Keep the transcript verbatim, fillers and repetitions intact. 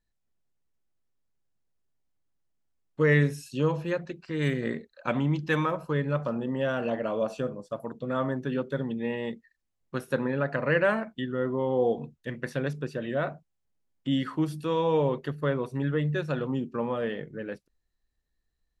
Pues yo fíjate que a mí mi tema fue en la pandemia la graduación, o sea, afortunadamente yo terminé, pues terminé la carrera y luego empecé la especialidad y justo que fue dos mil veinte salió mi diploma de, de la